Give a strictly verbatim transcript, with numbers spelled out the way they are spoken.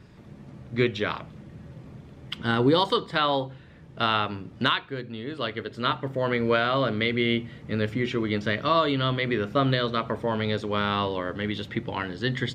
Good job. Uh, we also tell um, not good news, like if it's not performing well, and maybe in the future we can say, oh, you know, maybe the thumbnail's not performing as well, or maybe just people aren't as interested